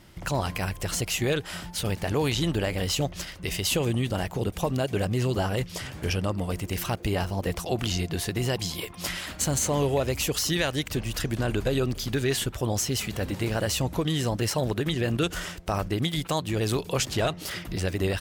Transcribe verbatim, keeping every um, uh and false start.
camp à caractère sexuel serait à l'origine de l'agression. Des faits survenus dans la cour de promenade de la maison d'arrêt. Le jeune homme aurait été frappé avant d'être obligé de se déshabiller. cinq cents euros avec sursis, verdict du tribunal de Bayonne qui devait se prononcer suite à des dégradations commises en décembre deux mille vingt-deux par des militants du réseau Ostia. Ils avaient